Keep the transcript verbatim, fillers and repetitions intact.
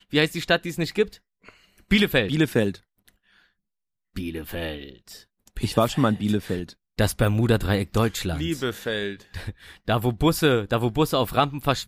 Wie heißt die Stadt, die es nicht gibt? Bielefeld. Bielefeld. Bielefeld. Ich war schon mal in Bielefeld. Das Bermuda-Dreieck Deutschlands. Liebefeld. Da wo Busse, da wo Busse auf Rampen versch-